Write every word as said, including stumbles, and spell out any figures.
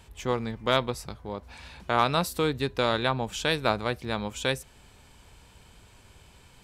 в черных бэбосах, вот. Она стоит где-то лямов шесть, да, давайте лямов шесть.